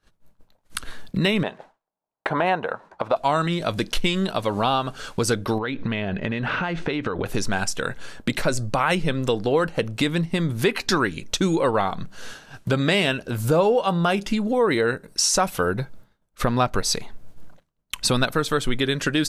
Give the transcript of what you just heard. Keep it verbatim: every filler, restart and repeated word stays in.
Naaman, commander of the army of the king of Aram, was a great man and in high favor with his master, because by him the Lord had given him victory to Aram. The man, though a mighty warrior, suffered from leprosy. So in that first verse, we get introduced